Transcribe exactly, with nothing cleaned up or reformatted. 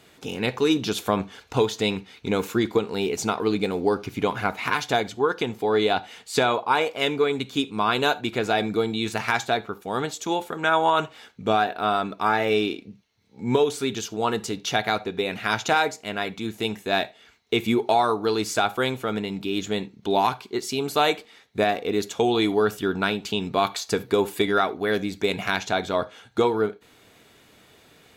organically just from posting, you know, frequently. It's not really going to work if you don't have hashtags working for you. So I am going to keep mine up because I'm going to use the hashtag performance tool from now on. But um, I mostly just wanted to check out the banned hashtags. And I do think that if you are really suffering from an engagement block, it seems like, that it is totally worth your nineteen bucks to go figure out where these banned hashtags are. Go re-